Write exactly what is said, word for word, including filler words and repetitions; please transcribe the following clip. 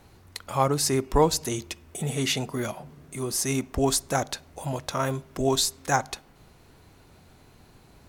How to say prostate in Haitian Creole? You will say prostate. One more time, prostate.